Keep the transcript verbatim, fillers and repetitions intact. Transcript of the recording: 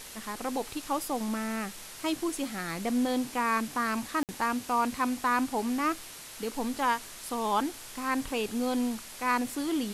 นะคะระบบที่เขาส่งมาให้ผู้เสียหายดำเนินการตามขั้นตามตอนทำตามผมนะเดี๋ยวผมจะสอนการเทรดเงินการซื้อเหรี